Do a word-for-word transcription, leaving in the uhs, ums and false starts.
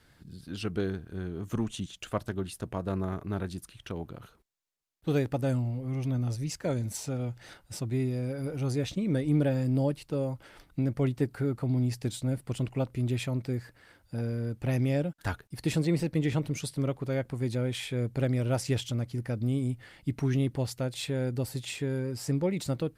żeby wrócić czwartego listopada na, na radzieckich czołgach. Tutaj padają różne nazwiska, więc sobie je rozjaśnijmy. Imre Nagy to polityk komunistyczny, w początku lat pięćdziesiątych premier. Tak. I w tysiąc dziewięćset pięćdziesiątym szóstym roku, tak jak powiedziałeś, premier raz jeszcze na kilka dni i, i później postać dosyć symboliczna. To